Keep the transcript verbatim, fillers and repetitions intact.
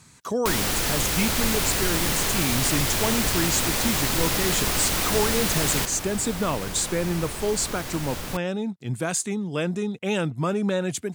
Corient has deeply experienced teams in twenty-three strategic locations. Corient has extensive knowledge spanning the full spectrum of planning, investing, lending, and money management